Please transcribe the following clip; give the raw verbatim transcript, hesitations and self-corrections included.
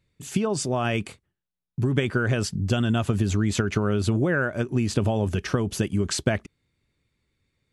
It feels like Brubaker has done enough of his research, or is aware at least of all of the tropes that you expect